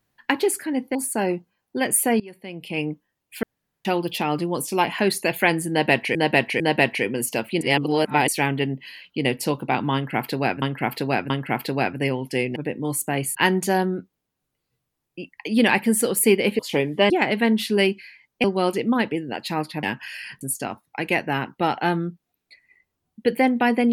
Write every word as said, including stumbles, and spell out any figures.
I just kind of think so. Let's say you're thinking for an older child who wants to like host their friends in their bedroom, their bedroom, their bedroom and stuff. You know, about around and you know talk about Minecraft or whatever, Minecraft or whatever, Minecraft or whatever they all do. A bit more space, and um, you know, I can sort of see that if it's room, then yeah, eventually in the world it might be that that child can have and stuff. I get that, but um, but then by then